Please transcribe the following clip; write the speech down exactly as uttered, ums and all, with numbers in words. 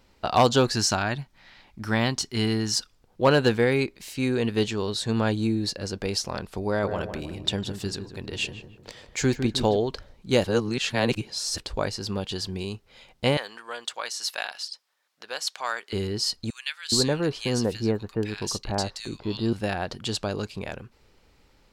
all jokes aside, Grant is one of the very few individuals whom I use as a baseline for where I want to be in terms of physical condition. Truth be told, yeah, Phil is twice as much as me and run twice as fast. The best part is you would never assume, you would never assume that he has a physical capacity to do, to do that just by looking at him.